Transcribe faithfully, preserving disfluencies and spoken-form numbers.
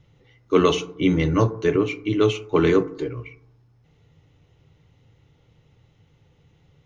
con los himenópteros y los coleópteros.